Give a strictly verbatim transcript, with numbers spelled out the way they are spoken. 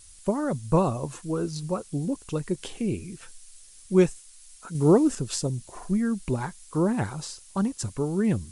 Far above was what looked like a cave, with a growth of some queer black grass on its upper rim.